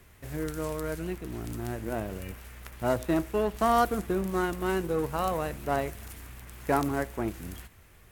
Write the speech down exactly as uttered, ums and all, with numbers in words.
heard old Red Lincoln one night dryly. A simple thought went through my mind, oh how I'd like to become her acquaintance.